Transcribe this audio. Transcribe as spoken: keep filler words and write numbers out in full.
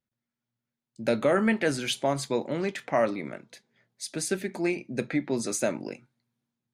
The government is responsible only to Parliament, specifically the People's Assembly.